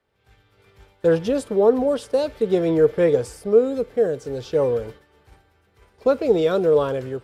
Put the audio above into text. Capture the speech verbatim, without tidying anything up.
There's just one more step to giving your pig a smooth appearance in the show ring. Clipping the underline of your